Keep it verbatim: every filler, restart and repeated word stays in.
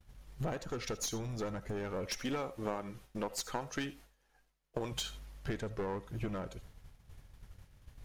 Weitere Stationen seiner Karriere als Spieler waren Notts County und Peterborough United.